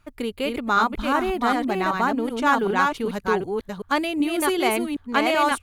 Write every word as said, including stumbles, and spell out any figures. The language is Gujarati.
ક્રિકેટમાં ભારે રન બનાવવાનું ચાલુ રાખ્યું હતું અને ન્યૂઝીલેન્ડ અને